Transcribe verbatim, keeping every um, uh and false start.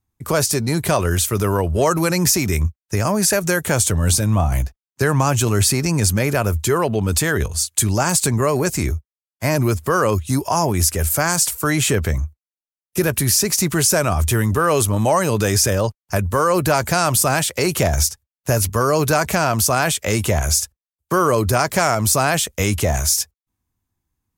Requested new colors for their award-winning seating, they always have their customers in mind. Their modular seating is made out of durable materials to last and grow with you. And with Burrow, you always get fast, free shipping. Get up to sixty percent off during Burrow's Memorial Day sale at burrow.com slash ACAST. That's burrow.com slash ACAST. burrow.com slash ACAST.